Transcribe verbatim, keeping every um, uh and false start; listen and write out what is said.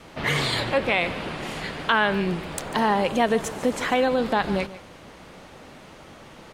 Okay. Um, uh, yeah, the, the title of that mix